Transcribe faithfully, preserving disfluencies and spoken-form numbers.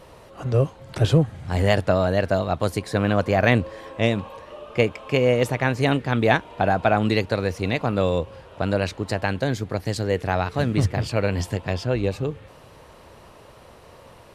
Ondo, kasu. Ederto, ederto, bapozik zuen egotiarren. Eh, que, que esta canción cambia para, para un director de cine cuando, cuando la escucha tanto en su proceso de trabajo en Bizkarsoro en este caso, Josu.